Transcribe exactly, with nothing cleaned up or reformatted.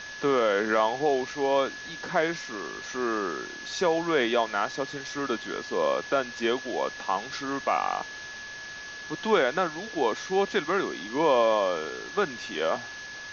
对，然后说一开始是萧睿要拿萧琴师的角色，但结果唐诗把不对。那如果说这里边有一个问题，